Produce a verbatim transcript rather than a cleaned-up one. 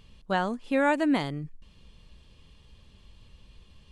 Well, here are the men.